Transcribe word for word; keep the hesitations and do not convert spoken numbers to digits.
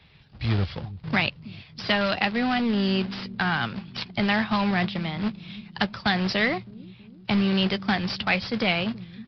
Beautiful. Right. So everyone needs, um, in their home regimen, a cleanser, and you need to cleanse twice a day.